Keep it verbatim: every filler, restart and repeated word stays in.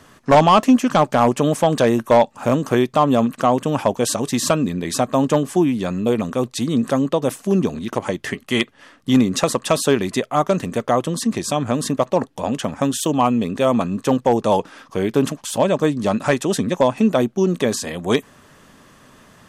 羅馬天主教教宗方濟各響佢擔任教宗後嘅首次新年彌撒當中，呼籲人類能夠展現更多嘅寬容以及係團結。現年七十七歲嚟自阿根廷嘅教宗星期三響聖伯多祿廣場向數萬名嘅民眾報道，佢敦促所有嘅人係組成一個兄弟般嘅社會。